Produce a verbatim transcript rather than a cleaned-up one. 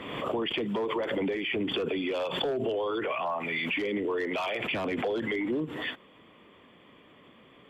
Of course, take both recommendations to the uh, full board on the January ninth county board meeting.